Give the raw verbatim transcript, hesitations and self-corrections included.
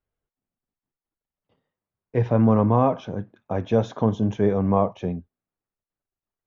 If I'm on a march, I, I just concentrate on marching.